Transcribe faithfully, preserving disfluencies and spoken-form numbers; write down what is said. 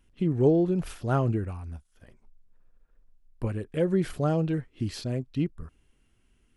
He rolled and floundered on the thing. But at every flounder he sank deeper.